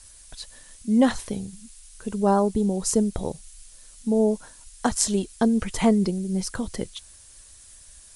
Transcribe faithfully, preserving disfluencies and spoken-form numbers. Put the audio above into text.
Nothing could well be more simple, more utterly unpretending than this cottage.